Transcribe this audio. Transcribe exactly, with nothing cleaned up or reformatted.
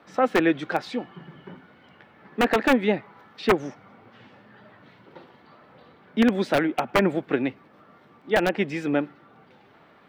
Ça, c'est l'éducation. Mais quelqu'un vient chez vous. Il vous salue, à peine vous prenez. Il y en a qui disent même,